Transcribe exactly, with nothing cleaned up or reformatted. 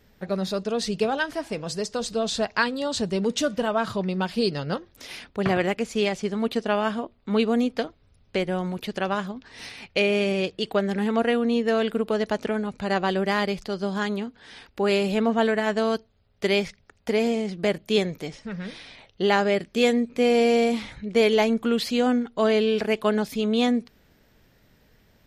Con nosotros. ¿Y qué balance hacemos de estos dos años de mucho trabajo, me imagino, no? Pues la verdad que sí, ha sido mucho trabajo, muy bonito, pero mucho trabajo. Eh, y cuando nos hemos reunido el grupo de patronos para valorar estos dos años, pues hemos valorado tres, tres vertientes. Uh-huh. La vertiente de la inclusión o el reconocimiento